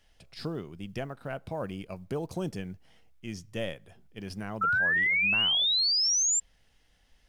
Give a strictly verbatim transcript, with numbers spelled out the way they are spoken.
True, the Democrat Party of Bill Clinton is dead. It is now the party of Mao.